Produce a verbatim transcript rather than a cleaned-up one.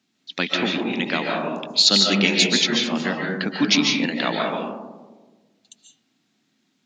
by Tobi Inagawa, son of the gang's original founder, Kakuji Inagawa.